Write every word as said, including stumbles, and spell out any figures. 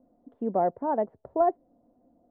Q-Bar products plus